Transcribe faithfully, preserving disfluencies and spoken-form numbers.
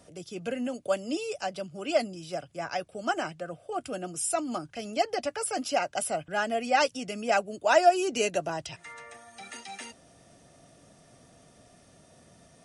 da ke birnin Kwanni a jamhuriyar Nijar ya aiko mana da rahoto na musamman kan yadda ta kasance a ƙasar ranar yaƙi da miyagun ƙwayoyi da ya gabata.